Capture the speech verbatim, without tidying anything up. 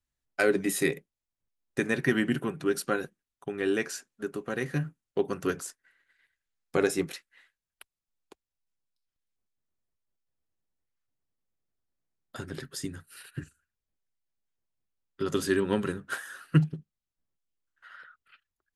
A ver, dice, tener que vivir con tu ex para, con el ex de tu pareja o con tu ex para siempre. Ándale, pues sí, no. El otro sería un hombre, ¿no?